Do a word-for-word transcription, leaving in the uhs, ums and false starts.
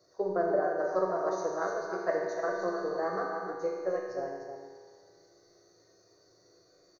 Comprendran de forma racional les diferents parts del programa, l'objecte d'examen.